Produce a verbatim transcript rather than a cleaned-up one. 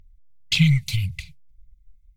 Think Tank.